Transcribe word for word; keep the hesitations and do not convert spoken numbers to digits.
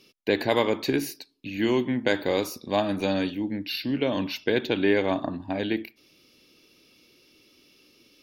Der Kabarettist Jürgen Beckers war in seiner Jugend Schüler und später Lehrer am Hl.